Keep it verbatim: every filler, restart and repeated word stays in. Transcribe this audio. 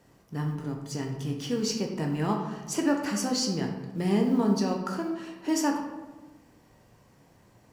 남 부럽지 않게 키우시겠다며 새벽 다섯 시면 맨 먼저 큰 회사